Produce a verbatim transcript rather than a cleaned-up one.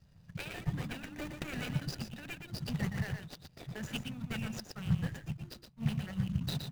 pero mayormente eventos históricos y retratos, así como temas fantásticos o mitológicos.